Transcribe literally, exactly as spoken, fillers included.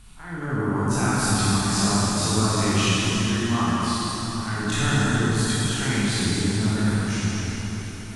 I remember once absenting myself to civilization for three months. When I returned, it was too strange to leave another country.